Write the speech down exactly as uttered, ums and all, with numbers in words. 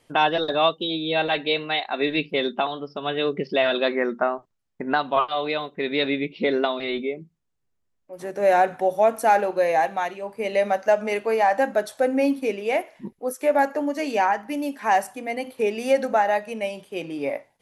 अंदाजा लगाओ कि ये वाला गेम मैं अभी भी खेलता हूँ, तो समझो किस लेवल का खेलता हूँ। इतना बड़ा हो गया हूँ फिर भी अभी भी खेल रहा हूँ यही गेम। मुझे तो यार बहुत साल हो गए यार मारियो खेले, मतलब मेरे को याद है बचपन में ही खेली है। उसके बाद तो मुझे याद भी नहीं खास कि मैंने खेली है दोबारा कि नहीं खेली है।